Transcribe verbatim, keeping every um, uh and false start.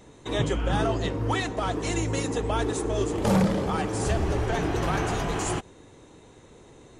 Edge of battle and win by any means at my disposal. I accept the fact that my team